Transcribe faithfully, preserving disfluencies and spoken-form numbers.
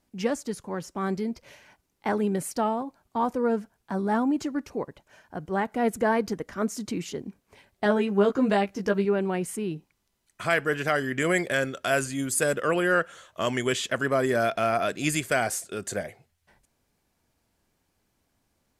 Justice correspondent Elie Mystal, author of Allow Me to Retort, A Black Guy's Guide to the Constitution. Elie, welcome back to W N Y C. Hi, Bridget. How are you doing? And as you said earlier, um, we wish everybody a, a, an easy fast uh, today.